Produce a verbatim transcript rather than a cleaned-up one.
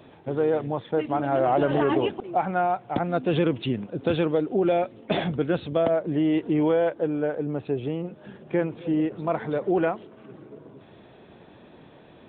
هذا مواصفات معناها عالمية دول. احنا عندنا تجربتين، التجربة الأولى بالنسبة لإيواء المساجين كانت في مرحلة أولى